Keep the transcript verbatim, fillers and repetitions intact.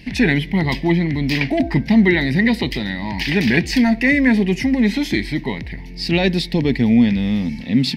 픽칠 엠십팔 갖고 오시는 분들은 꼭 급탄 불량이 생겼었잖아요. 이제 매치나 게임에서도 충분히 쓸 수 있을 것 같아요. 슬라이드 스톱의 경우에는 엠십팔